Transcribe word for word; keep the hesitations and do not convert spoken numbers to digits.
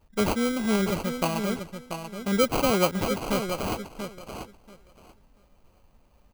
Was she in the hands of her father? And if so, what was his purpose?